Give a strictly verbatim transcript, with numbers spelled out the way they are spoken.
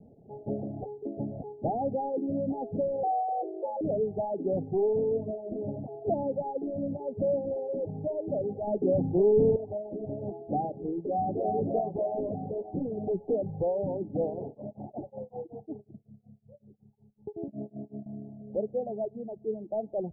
Tagayuna se el gallo fume, Tagayuna se el gallo fume, la pilla del cogote tiene el pollo. ¿Por qué las gallinas tienen tantas